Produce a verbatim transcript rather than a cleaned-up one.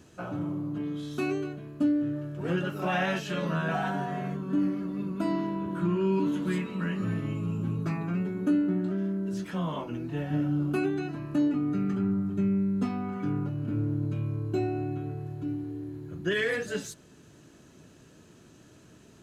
With a flash of light, a cool sweet rain is calming down. There's a